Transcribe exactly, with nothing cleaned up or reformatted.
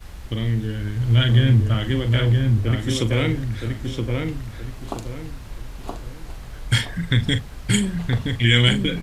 شطرنج. لا جامد، تعجبك قوي. انت ليك في الشطرنج؟ انت ليك في الشطرنج؟ يا مهلا.